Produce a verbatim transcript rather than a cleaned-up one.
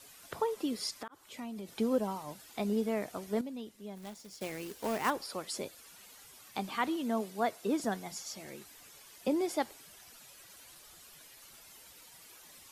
point do you stop trying to do it all and either eliminate the unnecessary or outsource it? And how do you know what is unnecessary? In this episode,